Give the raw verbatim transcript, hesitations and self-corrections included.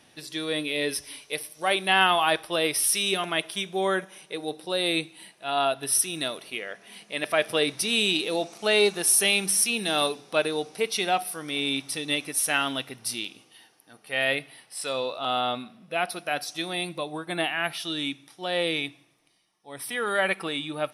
is doing is, if right now I play C on my keyboard, it will play uh, the C note here. And if I play D, it will play the same C note, but it will pitch it up for me to make it sound like a D. Okay? So um, that's what that's doing, but we're going to actually play, or theoretically, you have